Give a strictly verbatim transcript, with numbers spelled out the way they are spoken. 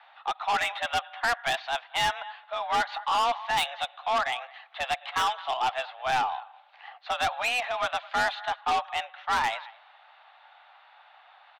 according to the purpose of him who works all things according to the counsel of his will, so that we who were the first to hope in Christ